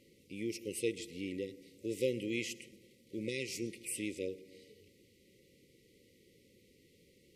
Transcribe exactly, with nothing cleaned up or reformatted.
e os concelhos de ilha, levando isto o mais junto possível